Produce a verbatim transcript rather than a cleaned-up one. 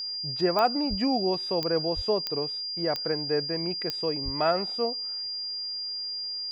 Llevad mi yugo sobre vosotros y aprended de mí, que soy manso